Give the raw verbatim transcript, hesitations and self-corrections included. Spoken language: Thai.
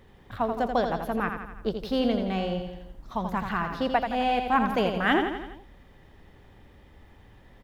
เขาจะเปิดรับสมัครอีกที่หนึ่งในของสาขาที่ประเทศฝรั่งเศสมั้ง